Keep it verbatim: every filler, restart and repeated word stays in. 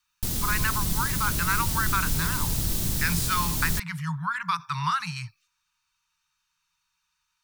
But I never worried about it, and I don't worry about it now. And so I think if you're worried about the money,